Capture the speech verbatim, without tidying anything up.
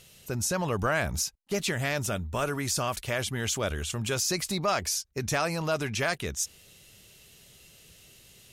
than similar brands. Get your hands on buttery soft cashmere sweaters from just sixty bucks, Italian leather jackets,